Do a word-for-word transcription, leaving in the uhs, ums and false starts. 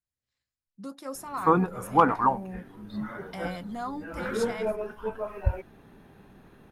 do que o salário, por Ou alors exemplo, l'anglais. é, não ter chefe